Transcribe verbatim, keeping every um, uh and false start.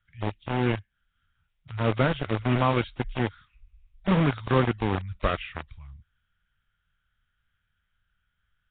які на вечір знімались таких, ну, в них ролі були не першого плану.